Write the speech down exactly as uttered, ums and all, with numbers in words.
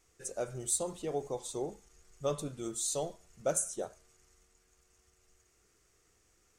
Avenue San Piero Corso, vingt-deux, cent Bastia